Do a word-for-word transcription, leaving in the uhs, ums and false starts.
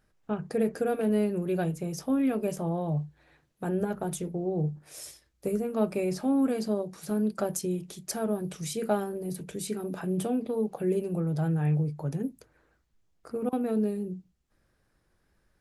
아, 그래. 그러면은 우리가 이제 서울역에서 만나가지고 내 생각에 서울에서 부산까지 기차로 한 두 시간에서 두 시간 반 정도 걸리는 걸로 나는 알고 있거든. 그러면은